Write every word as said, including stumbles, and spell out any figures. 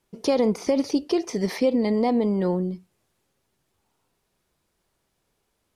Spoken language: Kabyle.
Kkaren-d tal tikkelt deffir n Nna Mennun.